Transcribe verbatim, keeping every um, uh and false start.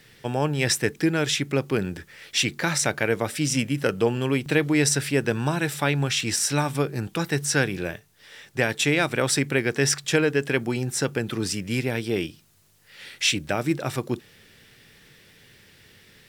Solomon este tânăr și plăpând și casa care va fi zidită Domnului trebuie să fie de mare faimă și slavă în toate țările. De aceea vreau să-i pregătesc cele de trebuință pentru zidirea ei. Și David a făcut